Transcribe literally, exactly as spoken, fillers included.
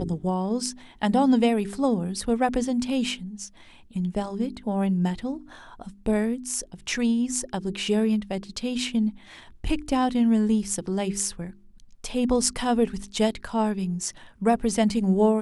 The walls and on the very floors were representations, in velvet or in metal, of birds, of trees, of luxuriant vegetation, picked out in reliefs of lacework, tables covered with jet carvings representing war